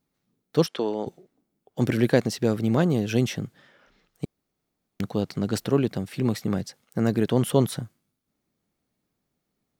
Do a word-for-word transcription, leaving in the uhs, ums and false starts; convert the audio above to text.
То, что он привлекает на себя внимание женщин, куда-то на гастроли, там, в фильмах снимается. Она говорит, он солнце.